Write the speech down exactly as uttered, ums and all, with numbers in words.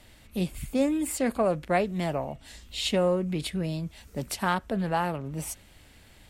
A thin circle of bright metal showed between the top and the bottom of the